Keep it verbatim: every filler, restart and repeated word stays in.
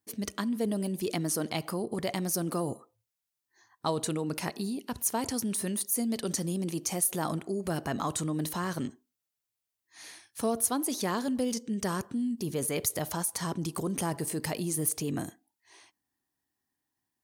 mit Anwendungen wie Amazon Echo oder Amazon Go. Autonome K I ab zweitausendfünfzehn mit Unternehmen wie Tesla und Uber beim autonomen Fahren. Vor zwanzig Jahren bildeten Daten, die wir selbst erfasst haben, die Grundlage für K I-Systeme.